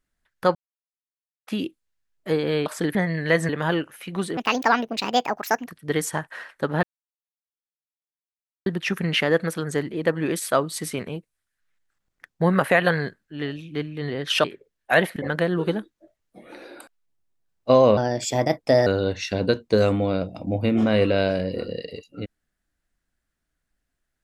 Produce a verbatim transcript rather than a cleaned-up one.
طب تي آه، الشخص اللي فعلا لازم، هل في جزء من التعليم طبعا بيكون شهادات او كورسات انت بتدرسها؟ طب هل بتشوف ان الشهادات مثلا زي الاي دبليو اس او السي سي ان اي مهمة فعلا لل- لل- للشخص عارف المجال وكده؟ اه الشهادات الشهادات م- مهمة إلى